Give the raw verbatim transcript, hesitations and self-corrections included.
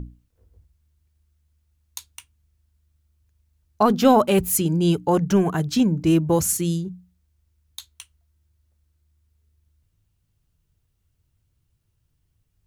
Ọjọ́ Ẹtì ni ọdún Àjíǹde bọ́ sí.